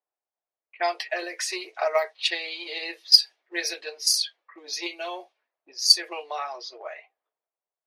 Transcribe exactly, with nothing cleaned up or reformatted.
Count Alexei Arakcheyev's residence Gruzino is several miles away.